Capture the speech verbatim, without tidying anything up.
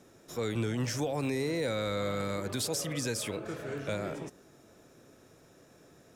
Une, une journée euh, de sensibilisation. Euh,